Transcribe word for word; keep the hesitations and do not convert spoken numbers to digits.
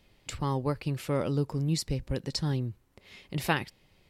while working for a local newspaper at the time. In fact,